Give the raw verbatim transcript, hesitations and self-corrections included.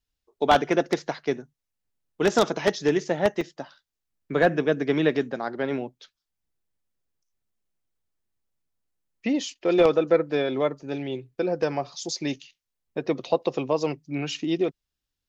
وبعد كده بتفتح كده، ولسه ما فتحتش، ده لسه هتفتح. بجد بجد جميله جدا، عجباني موت. فيش بتقول لي هو ده البرد الورد ده لمين؟ قلت لها ده مخصوص ليكي، انت بتحطه في الفازه ما تدنوش في ايدي.